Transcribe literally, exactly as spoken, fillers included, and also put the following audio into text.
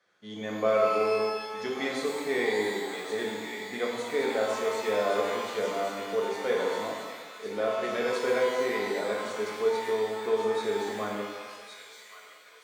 Sin embargo, yo pienso que el, digamos que la sociedad funciona por esferas, ¿no? En la primera esfera que, a la que esté expuesto todos los seres humanos